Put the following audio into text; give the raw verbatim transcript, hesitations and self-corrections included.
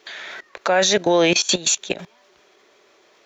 покажи голые сиськи